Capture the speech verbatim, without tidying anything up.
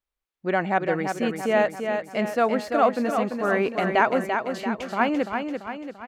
We don't have we the don't receipts have the yet. yet. And so we're and just so going to open this inquiry, inquiry, and that was, that was, that was trying to